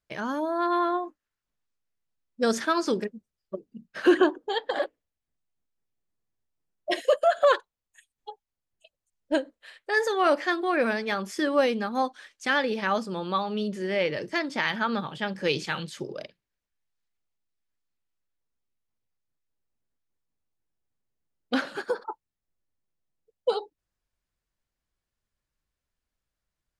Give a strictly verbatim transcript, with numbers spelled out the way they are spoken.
哦，有仓鼠跟但是我有看过有人养刺猬，然后家里还有什么猫咪之类的，看起来它们好像可以相处诶。